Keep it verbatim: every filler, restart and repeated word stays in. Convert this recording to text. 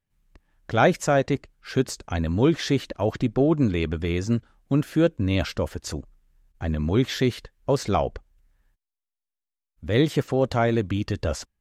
Gleichzeitig schützt eine Mulchschicht auch die Bodenlebewesen und führt Nährstoffe zu. Eine Mulchschicht aus Laub. Welche Vorteile bietet das